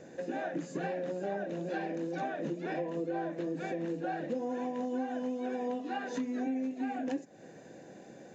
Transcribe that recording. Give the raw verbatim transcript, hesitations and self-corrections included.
شیرینی